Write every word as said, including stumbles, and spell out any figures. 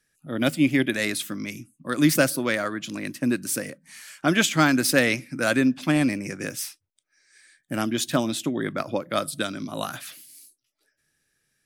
or nothing you hear today is from me, or at least that's the way I originally intended to say it. I'm just trying to say that I didn't plan any of this, and I'm just telling a story about what God's done in my life.